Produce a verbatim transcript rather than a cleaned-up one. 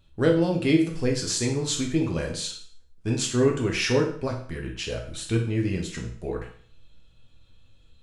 Reblong gave the place a single sweeping glance, then strode to a short, black-bearded chap who stood near the instrument board.